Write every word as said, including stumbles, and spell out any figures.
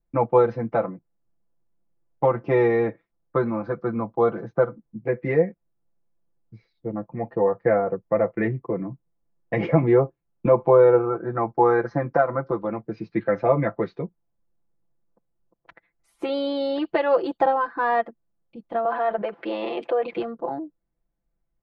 no poder sentarme, porque, pues no sé, pues no poder estar de pie, pues, suena como que voy a quedar parapléjico, ¿no? En cambio, no poder, no poder sentarme, pues bueno, pues si estoy cansado me acuesto. Sí, pero ¿y trabajar? ¿Y trabajar de pie todo el tiempo?